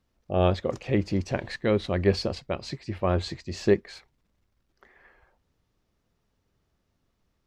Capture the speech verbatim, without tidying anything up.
Uh, it's got a K T tax code, so I guess that's about sixty-five, sixty-six.